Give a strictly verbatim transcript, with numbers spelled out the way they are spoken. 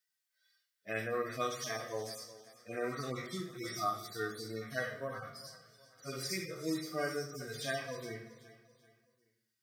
And there were close chapels, and there was only two police officers in the entire courthouse. So to see the police presence in the chapels